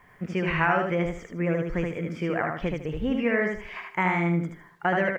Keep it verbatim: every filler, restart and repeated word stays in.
into how this really plays into our kids' behaviors and other